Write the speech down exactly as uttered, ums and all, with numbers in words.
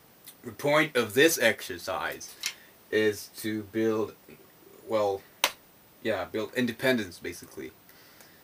The point of this exercise is to build, well, yeah, build independence, basically.